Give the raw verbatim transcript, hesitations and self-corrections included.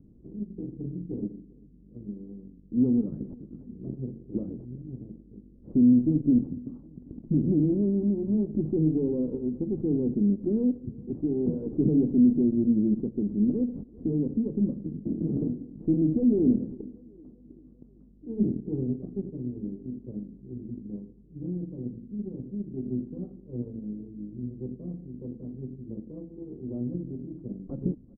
优来的，来的，心经principal。你你你你che segue, che segue il Micheo, se se è il Micheo di un certo genere, se è il Fiat ma. Se Micheo è un e eh questo è il libro. Dobbiamo fare più da più di già eh in reparto per partire sulla tavola la legge di